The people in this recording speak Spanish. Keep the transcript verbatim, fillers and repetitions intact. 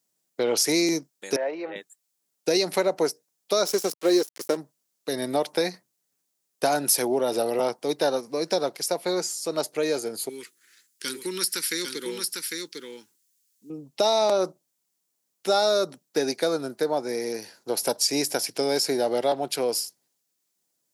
Pero sí, Pero, de ahí, en, de ahí en fuera, pues todas esas playas que están en el norte tan seguras, la verdad. Ahorita, ahorita lo que está feo es, son las playas del sur. Cancún no está feo, Cancún pero no está feo, pero está, está dedicado en el tema de los taxistas y todo eso, y la verdad muchos